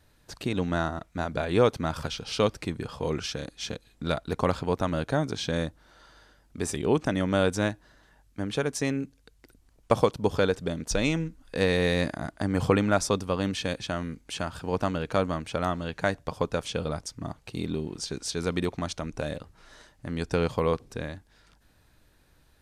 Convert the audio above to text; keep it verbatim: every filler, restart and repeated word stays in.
כאילו מה, מהבעיות, מהחששות כביכול, ש, ש, לכל החברות האמריקאיות, זה שבזהירות, אני אומר את זה, ממשלת סין פחות בוחלת באמצעים, הם יכולים לעשות דברים ש, ש, שהחברות האמריקאיות והממשלה האמריקאית פחות תאפשר לעצמה, כאילו, ש, שזה בדיוק מה שאתה מתאר. הם יותר יכולות